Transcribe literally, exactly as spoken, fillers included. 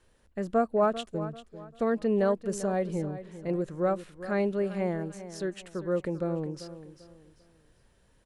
As Buck watched them, Thornton knelt beside him and with rough, kindly hands searched for broken bones.